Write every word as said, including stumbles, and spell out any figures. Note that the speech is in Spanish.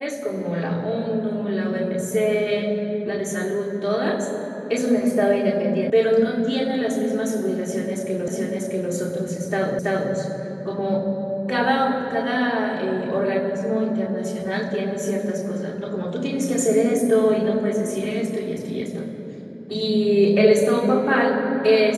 es como la ONU, la O M C, la de salud, todas, es un estado independiente, pero no tiene las mismas obligaciones que los, que los otros estados, estados. Como cada, cada eh, organismo internacional tiene ciertas cosas, ¿no? Como tú tienes que hacer esto y no puedes decir esto y esto y esto. Y el estado papal es